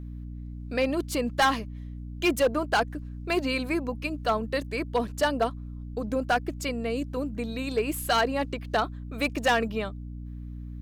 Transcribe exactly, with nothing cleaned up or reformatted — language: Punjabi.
ਮੈਨੂੰ ਚਿੰਤਾ ਹੈ ਕੀ ਜਦੋਂ ਤੱਕ ਮੈਂ ਰੇਲਵੇ ਬੁਕਿੰਗ ਕਾਊਂਟਰ 'ਤੇ ਪਹੁੰਚਾਂਗਾ, ਉਦੋਂ ਤੱਕ ਚੇਨੱਈ ਤੋਂ ਦਿੱਲੀ ਲਈ ਸਾਰੀਆਂ ਟਿਕਟਾਂ ਵਿਕ ਜਾਣਗੀਆਂ।